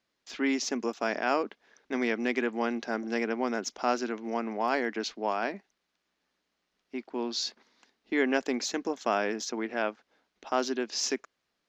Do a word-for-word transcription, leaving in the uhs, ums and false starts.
three simplify out. Then we have negative one times negative one, that's positive one y, or just y, equals, here nothing simplifies, so we'd have positive six,